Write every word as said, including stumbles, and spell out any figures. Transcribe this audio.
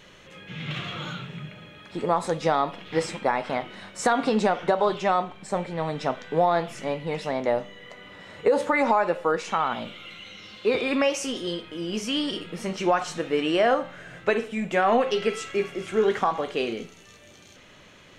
He can also jump. This guy can. Some can jump double jump. Some can only jump once. And here's Lando. It was pretty hard the first time. It, it may seem e easy since you watched the video, but if you don't, it gets it, it's really complicated.